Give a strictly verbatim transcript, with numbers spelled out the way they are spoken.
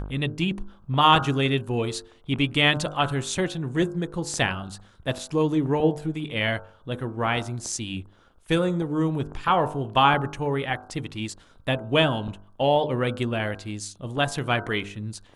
In a deep, modulated voice, he began to utter certain rhythmical sounds that slowly rolled through the air like a rising sea, filling the room with powerful vibratory activities that whelmed all irregularities of lesser vibrations